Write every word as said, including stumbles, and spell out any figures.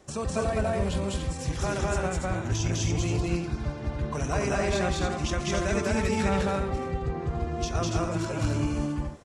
זאת הלילה יושבת סביבך לך על הרצפה, לשיר שירי, כל הלילה ישבתי, ישבתי, ישבתי, ישבתי, נשארת בחיים.